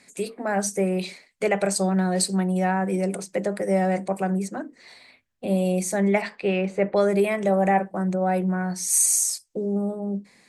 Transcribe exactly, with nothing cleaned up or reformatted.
estigmas de, de la persona, de su humanidad y del respeto que debe haber por la misma, eh, son las que se podrían lograr cuando hay más